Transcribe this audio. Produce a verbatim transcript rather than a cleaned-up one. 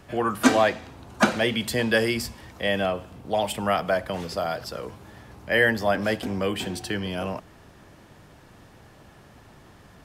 ordered for like maybe ten days and uh, launched them right back on the side. So Aaron's like making motions to me. I don't